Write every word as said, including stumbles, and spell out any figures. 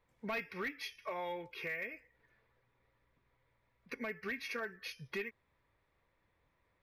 My breach... Okay. My breach charge didn't...